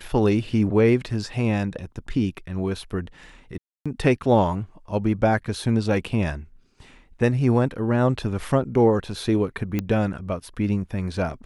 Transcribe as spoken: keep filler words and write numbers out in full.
Fully, he waved his hand at the peak and whispered, "It didn't take long. I'll be back as soon as I can." Then he went around to the front door to see what could be done about speeding things up.